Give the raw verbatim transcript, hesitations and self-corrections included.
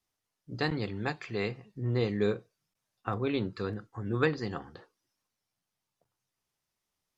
Daniel Maclay naît le à Wellington, en Nouvelle-Zélande.